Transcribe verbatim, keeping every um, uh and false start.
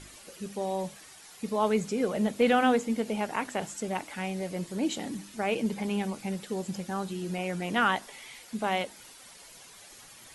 people people always do, and that they don't always think that they have access to that kind of information, right? And depending on what kind of tools and technology you may or may not, but